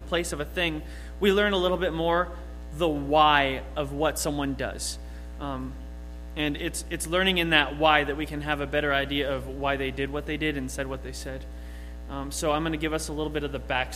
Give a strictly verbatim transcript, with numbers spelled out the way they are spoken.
place of a thing, we learn a little bit more the why of what someone does. Um, and it's it's learning in that why that we can have a better idea of why they did what they did and said what they said. Um, so I'm going to give us a little bit of the back